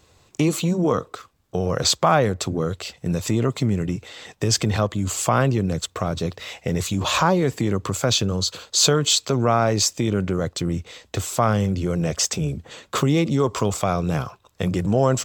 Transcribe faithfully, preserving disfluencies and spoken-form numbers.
If you work or aspire to work in the theater community, this can help you find your next project. And if you hire theater professionals, search the Rise Theater Directory to find your next team. Create your profile now and get more information